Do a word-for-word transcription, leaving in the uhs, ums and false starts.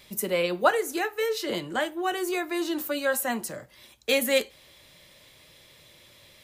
today, what is your vision? Like, what is your vision for your center? Is it